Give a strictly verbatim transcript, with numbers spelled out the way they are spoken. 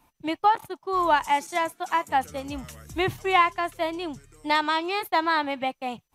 Me ko school wa ehye so akasanim. Me free akasanim. Na manwe nsema me beken.